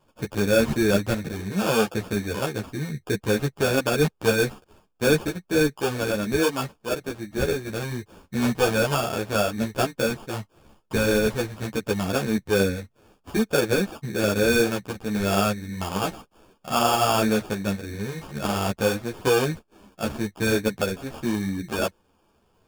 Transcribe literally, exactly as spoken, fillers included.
que se da que hagan o que se haga así, que te hace que haga varias ciudades, ciudades que con la alameda más fuertes y ciudades y un programa, o sea, me encanta eso, que ese se siente tomaran y que sí, tal vez le daré una oportunidad más a los albañiles, a tal vez hoy, así que te parece si te da